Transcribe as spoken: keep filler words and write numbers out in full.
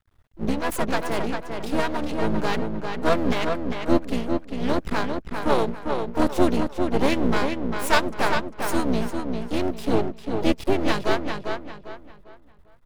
Dimasa Kachari, খিয়ামনি উঙ্গান, Konyak, cookie, Lotha, foam, kachori, Rengma, সাংতা, Sumi, ইমখিউ, Tithi Naga.